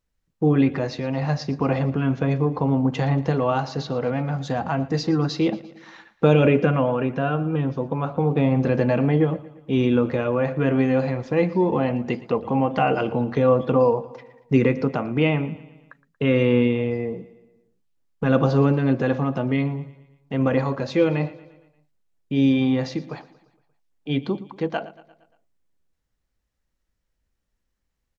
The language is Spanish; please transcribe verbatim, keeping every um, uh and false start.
publicaciones así, por ejemplo, en Facebook, como mucha gente lo hace sobre memes. O sea, antes sí lo hacía, pero ahorita no. Ahorita me enfoco más como que en entretenerme yo y lo que hago es ver videos en Facebook o en TikTok como tal, algún que otro directo también. Eh, Me la paso viendo en el teléfono también en varias ocasiones y así pues. ¿Y tú? ¿Qué tal?